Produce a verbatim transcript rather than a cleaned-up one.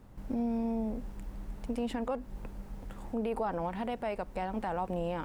อืมจริงๆฉันก็คงดีกว่าเนาะถ้าได้ไปกับแกตั้งแต่รอบนี้อ่ะ